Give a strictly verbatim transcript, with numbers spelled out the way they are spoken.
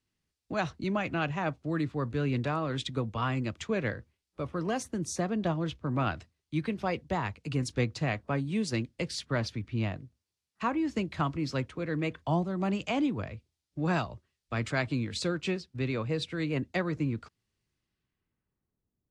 Well, you might not have forty-four billion dollars to go buying up Twitter, but for less than seven dollars per month, you can fight back against big tech by using ExpressVPN. How do you think companies like Twitter make all their money anyway? Well, by tracking your searches, video history, and everything you